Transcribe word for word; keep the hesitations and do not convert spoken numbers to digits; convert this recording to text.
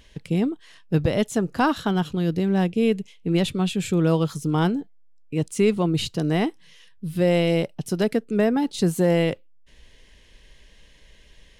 ובעצם כך אנחנו יודעים להגיד אם יש משהו שהוא לאורך זמן, יציב או משתנה, ואת צודקת באמת שזה